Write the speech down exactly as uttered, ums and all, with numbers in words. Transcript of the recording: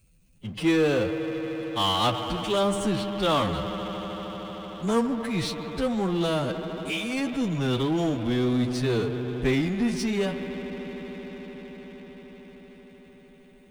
എനിക്ക് art class ഇഷ്ടമാണ്. നമുക്ക് ഇഷ്ടമുള്ള ഏത് നിറവും ഉപയോഗിച്ച് പെയിന്റ് ചെയ്യാം.